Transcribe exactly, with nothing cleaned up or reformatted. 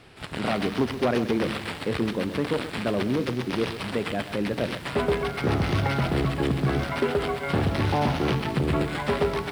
Radio Club cuarenta y dos és un consejo de la Unió de Botiguers de Castelldefels.